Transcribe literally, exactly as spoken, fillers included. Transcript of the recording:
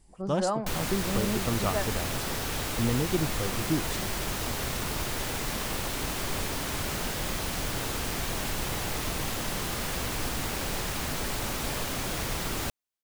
Thus, the pumping flow becomes oxidized, and the negative flow reduced.